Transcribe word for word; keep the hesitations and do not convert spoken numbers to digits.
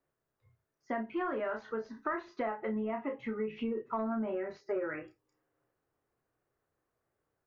Zampelios was the first step in the effort to refute Ptolemaios' theory.